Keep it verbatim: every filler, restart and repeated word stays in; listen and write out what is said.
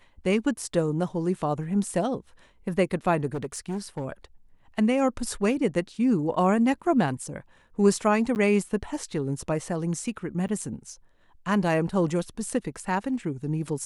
They would stone the Holy Father himself, if they could find a good excuse for it. And they are persuaded that you are a necromancer, who is trying to raise the pestilence by selling secret medicines. And I am told your specifics have in truth an evil